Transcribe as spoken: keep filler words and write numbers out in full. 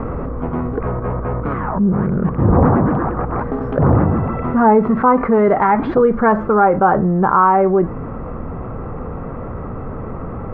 Guys, if I could actually press the right button, I would